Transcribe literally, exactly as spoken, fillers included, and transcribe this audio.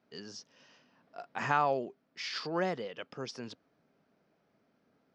is uh, how shredded a person's